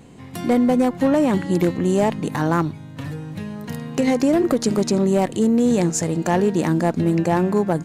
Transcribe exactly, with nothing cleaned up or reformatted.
dan banyak pula yang hidup liar di alam. Kehadiran kucing-kucing liar ini yang seringkali dianggap mengganggu bagi